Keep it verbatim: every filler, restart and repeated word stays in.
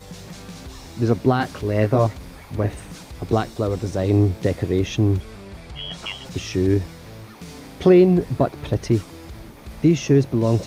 There's a black leather with a black flower design decoration. The shoe. Plain but pretty. These shoes belong to